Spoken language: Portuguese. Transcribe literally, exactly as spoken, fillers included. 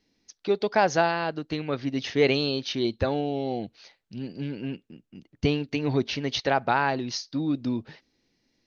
Porque eu tô casado, tenho uma vida diferente, então n- n- n- tenho, tenho rotina de trabalho, estudo.